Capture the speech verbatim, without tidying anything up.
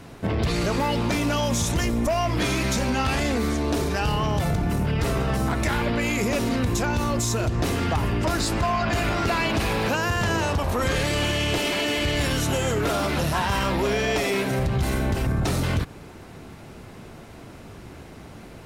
There won't be no sleep for me tonight, no. I gotta be hitting Tulsa by first morning light. I'm a prisoner of the highway.